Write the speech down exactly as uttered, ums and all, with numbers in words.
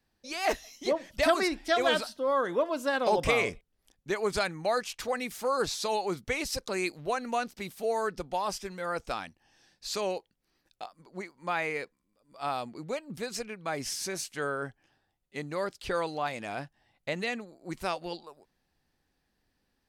Yeah. yeah well, tell was, me, tell that was, story. What was that all okay. about? Okay. That was on March twenty-first. So it was basically one month before the Boston Marathon. So uh, we my um, we went and visited my sister in North Carolina, and then we thought, well,